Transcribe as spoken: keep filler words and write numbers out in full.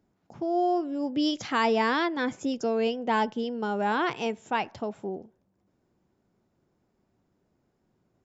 Kuih Ubi Kayu Nasi Goreng Daging Merah and Fried Tofu